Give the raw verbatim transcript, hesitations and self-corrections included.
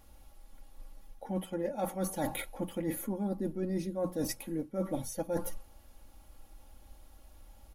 Contre les havresacs, contre les fourrures des bonnets gigantesques, le peuple en savatait.